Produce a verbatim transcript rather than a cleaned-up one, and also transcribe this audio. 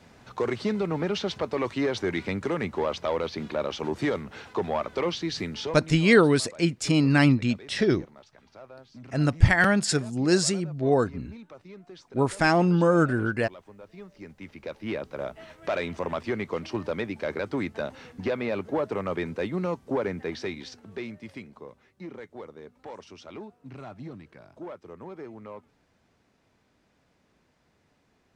corrigiendo numerosas patologías de origen crónico hasta ahora sin clara solución, como artrosis, insomnio... But the year was eighteen ninety-two, and the parents of Lizzie Borden were found murdered at... Para información y consulta médica gratuita, llame al cuatro noventa y uno, cuarenta y seis veinticinco y recuerde, por su salud, Radiónica cuatro nueve uno...